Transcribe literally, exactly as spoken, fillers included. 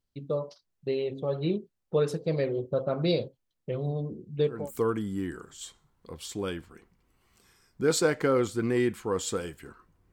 de eso allí, por eso es que me gusta también. Es un deporte. thirty years of slavery. This echoes the need for a Savior.